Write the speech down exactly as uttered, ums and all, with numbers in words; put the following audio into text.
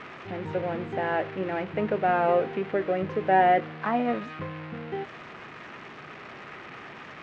and the ones that, you know, I think about before going to bed. I have